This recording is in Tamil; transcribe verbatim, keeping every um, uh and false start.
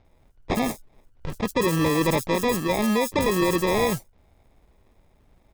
பக்கத்து ரூம்ல ஊதுற போது என் மூக்கல ஏறுதே.